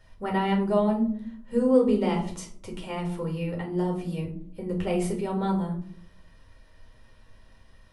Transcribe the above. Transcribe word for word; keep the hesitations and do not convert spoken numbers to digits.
When I am gone, who will be left to care for you and love you in the place of your mother?